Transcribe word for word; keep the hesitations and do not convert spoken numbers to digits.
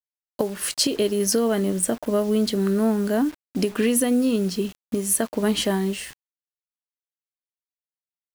obufuki erizooba nibuza kuba bwingi munonga digurizi enyingi niziza kuba nshanju.